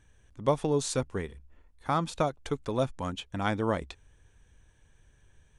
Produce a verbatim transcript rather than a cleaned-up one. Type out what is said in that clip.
The buffaloes separated. Comstock took the left bunch and I the right.